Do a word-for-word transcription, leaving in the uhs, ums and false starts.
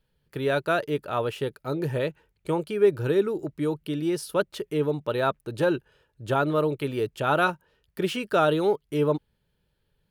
क्रिया का एक आवश्यक अंग है, क्योंकि वे घरेलू उपयोग के लिए स्वच्छ एवं पर्याप्त जल, जानवरों के लिए चारा, कृषि कार्यों एवं